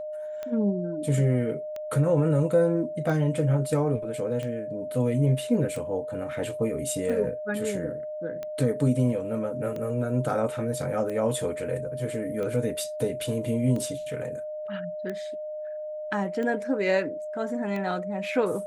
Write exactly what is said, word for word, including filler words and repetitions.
就嗯是可能我们能跟一般人正常交流的时候，但是你作为应聘的时候，可能还是会有一会有些，就专业的，是对，对，不一定有那么能能能达到他们想要的要求之类的，就是有的时候得拼得拼一拼运气之类的。啊，确实，哎，真的特别高兴和您聊天，受